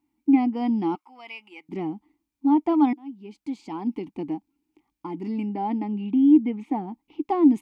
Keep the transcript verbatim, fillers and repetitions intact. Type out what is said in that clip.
ನ್ಯಾಗ ನಾಲ್ಕೂವರೆಗೆ ಎದ್ರ ವಾತಾವರಣ ಎಷ್ಟು ಶಾಂತ ಇರ್ತದ. ಅದ್ರಲಿಂದ ನಂಗೆ ಇಡೀ ದಿವಸ ಹಿತ ಅನಿಸ್ತದ.